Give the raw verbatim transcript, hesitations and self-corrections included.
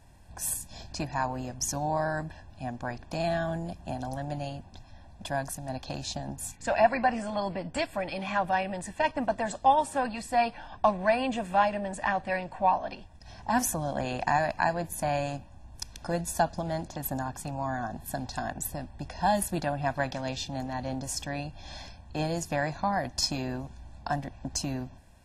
to how we absorb and break down and eliminate drugs and medications. So everybody's a little bit different in how vitamins affect them, but there's also, you say, a range of vitamins out there in quality. Absolutely. I, I would say good supplement is an oxymoron sometimes. So because we don't have regulation in that industry, it is very hard to, under, to